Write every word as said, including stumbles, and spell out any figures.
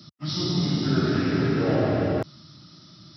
This is the theory of God.